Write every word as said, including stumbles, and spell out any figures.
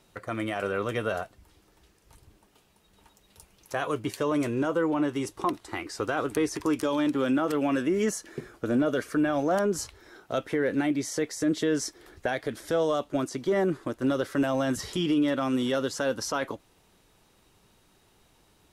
are coming out of there. Look at that. That would be filling another one of these pump tanks. So that would basically go into another one of these with another Fresnel lens up here at ninety-six inches. That could fill up once again with another Fresnel lens, heating it on the other side of the cycle.